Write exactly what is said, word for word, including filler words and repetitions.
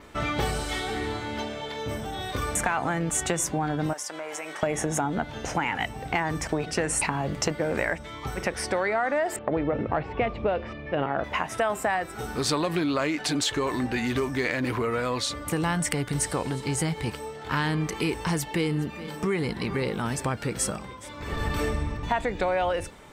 Scotland's just one of the most amazing places on the planet, and we just had to go there. We took story artists, we wrote our sketchbooks and our pastel sets. There's a lovely light in Scotland that you don't get anywhere else. The landscape in Scotland is epic, and it has been brilliantly realised by Pixar. Patrick Doyle is